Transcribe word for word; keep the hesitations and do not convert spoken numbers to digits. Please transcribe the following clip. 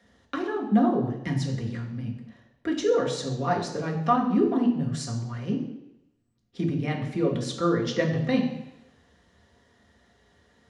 "I don't know," answered the young mink, "but you are so wise that I thought you might know some way." He began to feel discouraged and to think.